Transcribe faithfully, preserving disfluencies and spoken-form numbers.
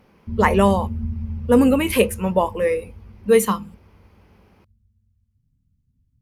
หลายรอบ แล้วมึงก็ไม่เท็กซ์มาบอกเลยด้วยซ้ำ